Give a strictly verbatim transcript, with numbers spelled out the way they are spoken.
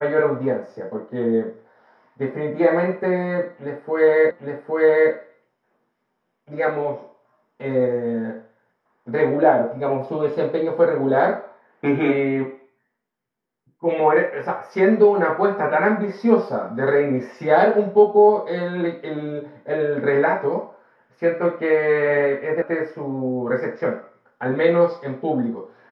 mayor audiencia, porque definitivamente le fue, le fue digamos, eh, regular, digamos, su desempeño fue regular. Uh-huh. eh, como, o sea, siendo una apuesta tan ambiciosa de reiniciar un poco el, el, el relato, siento que es desde su recepción, al menos en público.